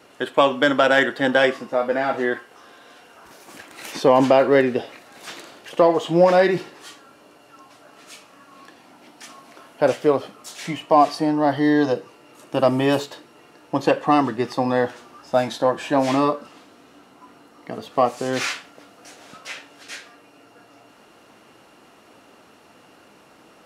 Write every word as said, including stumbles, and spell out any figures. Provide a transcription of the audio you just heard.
It's probably been about eight or ten days since I've been out here. So I'm about ready to start with some one eighty. Had to fill a few spots in right here that, that I missed. Once that primer gets on there, things start showing up. Got a spot there.